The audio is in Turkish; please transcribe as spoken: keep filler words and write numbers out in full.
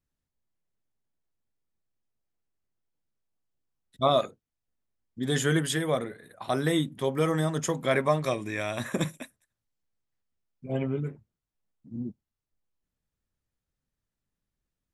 Ha, bir de şöyle bir şey var. Halley Toblerone'un yanında çok gariban kaldı ya. Yani böyle